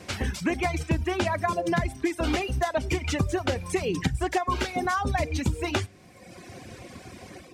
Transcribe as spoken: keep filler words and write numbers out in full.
The Gangsta D, I got a nice piece of meat that'll fit you to the T. So come with me and I'll let you see.